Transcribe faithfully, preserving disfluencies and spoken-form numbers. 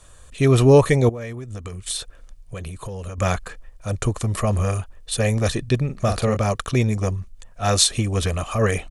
He was walking away with the boots when he called her back and took them from her, saying that it didn't matter about cleaning them, as he was in a hurry.